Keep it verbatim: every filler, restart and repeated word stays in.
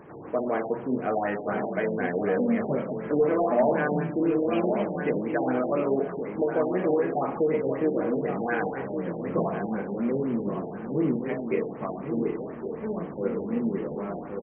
วันวันเขากินอะไรไปไปไหนอะไรเงี้ยสมมติว่าของงานคือมีเสียงดังแล้วก็รู้บางคนไม่รู้ความคือเห็นคือเหมือนเห็นหน้าก่อนนั้นมันไม่มีไม่มีแพ็กเกจความที่เออไม่มีหรอกว่า